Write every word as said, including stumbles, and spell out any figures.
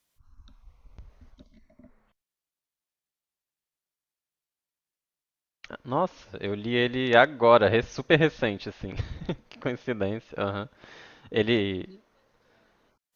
Nossa, eu li ele agora, re- super recente, assim. Que coincidência. Aham. Ele.